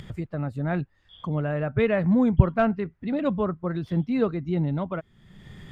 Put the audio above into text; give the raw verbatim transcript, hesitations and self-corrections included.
fiesta nacional como la de la pera es muy importante, primero por, por el sentido que tiene, ¿no? Para